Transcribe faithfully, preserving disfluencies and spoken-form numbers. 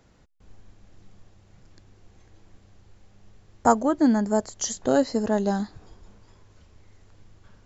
погода на двадцать шестое февраля